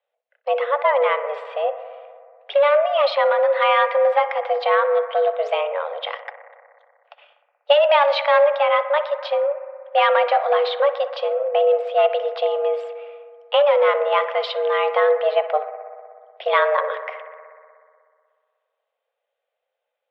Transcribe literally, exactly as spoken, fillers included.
Ve daha da önemlisi, planlı yaşamanın hayatımıza katacağı mutluluk üzerine olacak. Yeni bir alışkanlık yaratmak için ve amaca ulaşmak için benimseyebileceğimiz en önemli yaklaşımlardan biri bu. Planlamak.